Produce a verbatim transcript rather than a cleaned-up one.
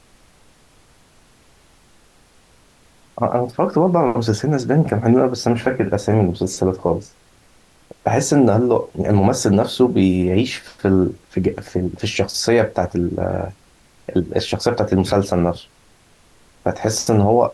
آه، انا اتفرجت برضه على مسلسلين اسباني كانوا حلوين أوي، بس انا مش فاكر اسامي المسلسلات خالص. بحس ان قال- الممثل نفسه بيعيش في ال... في ج- في, ال... في الشخصيه بتاعت ال... ال- الشخصيه بتاعت المسلسل نفسه. فتحس ان هو